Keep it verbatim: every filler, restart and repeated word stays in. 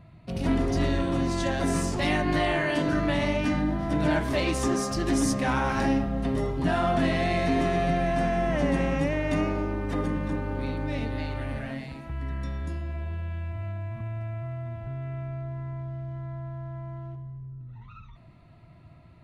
Can do is just stand there and remain with our faces to the sky, knowing